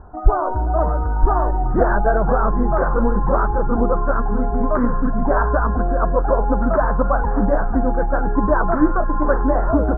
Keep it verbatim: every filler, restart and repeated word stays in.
Я даровал тебе каждому из вас, каждому дав шанс выйти из бытия. Сам пути, а потом наблюдая за себя, видел, как сами себя в восьме.